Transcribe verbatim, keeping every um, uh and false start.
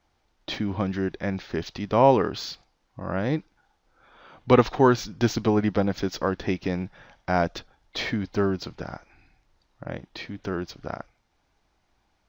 two hundred fifty dollars. All right. But of course, disability benefits are taken at two thirds of that, right? Two thirds of that.